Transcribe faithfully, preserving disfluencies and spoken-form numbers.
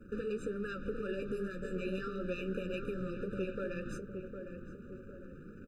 condition में आपको politely ज़्यादा नहीं है और ब्रांड कह रहे हैं कि हम आपको फ्री प्रोडक्ट्स फ्री प्रोडक्ट्स